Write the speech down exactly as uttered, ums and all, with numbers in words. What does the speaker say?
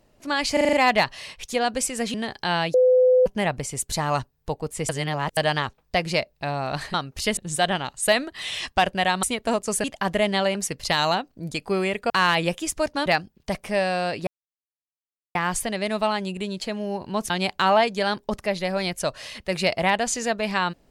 máš ráda. Chtěla by si zažít uh, partnera by si spřála, pokud si zazinela zadaná. Takže uh, mám přes zadaná jsem, partnera vlastně toho, co se jít adrenalin si přála. Děkuju, Jirko. A jaký sport mám? Tak uh, já Já se nevěnovala nikdy ničemu moc, ale dělám od každého něco. Takže ráda si zaběhám,